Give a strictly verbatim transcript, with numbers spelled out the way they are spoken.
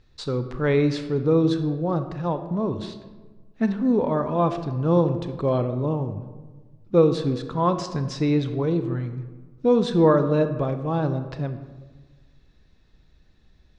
So prays for those who want help most, and who are often known to God alone, those whose constancy is wavering, those who are led by violent temptation.